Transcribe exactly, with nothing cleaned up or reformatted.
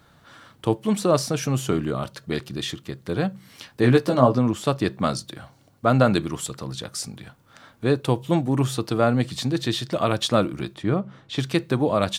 Toplumsa aslında şunu söylüyor artık belki de şirketlere. Devletten aldığın ruhsat yetmez diyor. Benden de bir ruhsat alacaksın diyor. Ve toplum bu ruhsatı vermek için de çeşitli araçlar üretiyor. Şirket de bu araçları